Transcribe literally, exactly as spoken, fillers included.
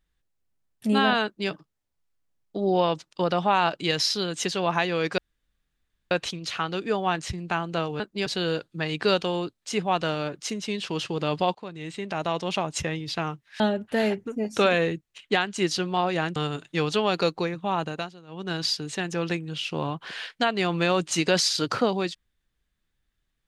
你呢？那你我我的话也是，其实我还有一个呃挺长的愿望清单的，我也是每一个都计划的清清楚楚的，包括年薪达到多少钱以上。嗯，对，确实。对，养几只猫，养嗯有这么一个规划的，但是能不能实现就另说。那你有没有几个时刻会